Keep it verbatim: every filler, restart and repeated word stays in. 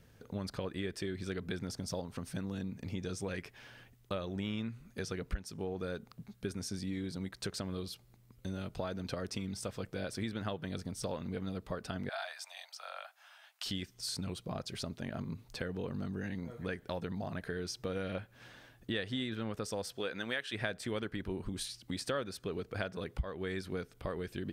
One's called Eetu. He's like a business consultant from Finland, and he does like uh, lean is like a principle that businesses use, and we took some of those and uh, applied them to our team and stuff like that. So he's been helping as a consultant. We have another part-time guy. His name's uh, Keith Snowspots or something. I'm terrible at remembering okay. like all their monikers, but uh, yeah, he's been with us all split. And then we actually had two other people who we started the split with, but had to like part ways with partway through